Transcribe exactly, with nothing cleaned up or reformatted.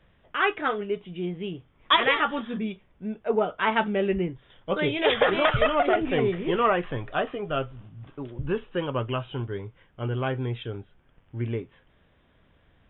I can't relate to Jay-Z. I and I happen to be, well, I have melanin. Okay, so, you, know, you, know, you know what I think? You know what I think? I think that this thing about Glastonbury and the Live Nations relate.